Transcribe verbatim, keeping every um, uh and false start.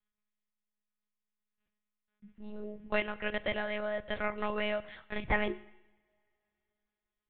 Mm, Bueno, creo que te la debo, de terror no veo, honestamente.